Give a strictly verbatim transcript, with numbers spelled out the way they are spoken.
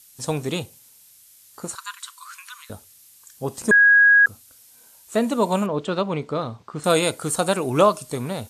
성들이 그 사다를 자꾸 흔듭니다. 어떻게 샌드버거는 어쩌다 보니까 그 사이에 그 사다를 올라갔기 때문에